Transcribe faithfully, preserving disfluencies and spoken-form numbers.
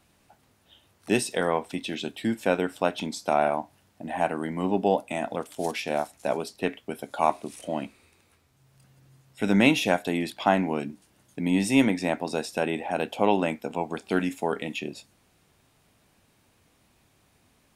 This arrow features a two-feather fletching style and had a removable antler foreshaft that was tipped with a copper point. For the main shaft I used pine wood. The museum examples I studied had a total length of over thirty-four inches.